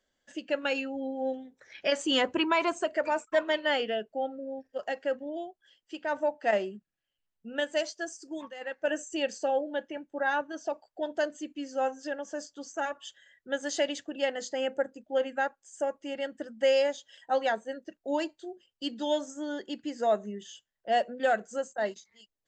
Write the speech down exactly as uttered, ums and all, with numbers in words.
fica meio. É assim, a primeira, se acabasse da maneira como acabou, ficava ok. Mas esta segunda era para ser só uma temporada, só que com tantos episódios, eu não sei se tu sabes, mas as séries coreanas têm a particularidade de só ter entre dez, aliás, entre oito e doze episódios. Uh, melhor, dezasseis, digo.